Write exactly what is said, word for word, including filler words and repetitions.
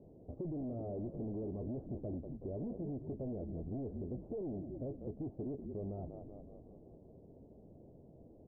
Особенно, если мы говорим о внешней политике. А внутренней все понятно. Внешне зачем тратить такие средства на